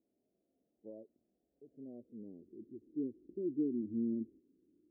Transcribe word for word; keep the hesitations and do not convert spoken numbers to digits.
but it's an awesome knife. It just feels so good in the hand.